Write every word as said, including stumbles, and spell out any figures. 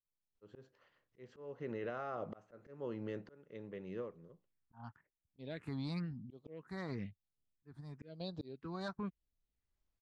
Entonces, eso genera bastante movimiento en, en Benidorm, ¿no? Ah, mira qué bien. Yo creo que definitivamente yo te voy a